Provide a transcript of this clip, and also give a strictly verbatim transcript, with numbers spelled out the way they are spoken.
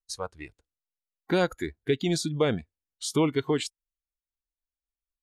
в ответ. «Как ты? Какими судьбами? Столько хочется